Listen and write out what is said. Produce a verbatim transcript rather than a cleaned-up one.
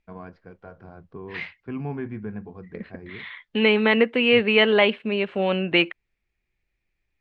आवाज करता था। तो फिल्मों में भी मैंने बहुत देखा है ये। नहीं, मैंने तो ये रियल लाइफ में ये फोन देखा